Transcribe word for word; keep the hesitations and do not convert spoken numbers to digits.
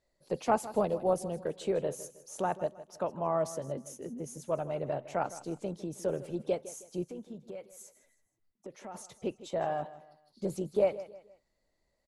the trust point, it wasn't a gratuitous slap at Scott Morrison. It's, this is what I mean about trust. Do you think he sort of, he gets, do you think he gets the trust picture? Does he get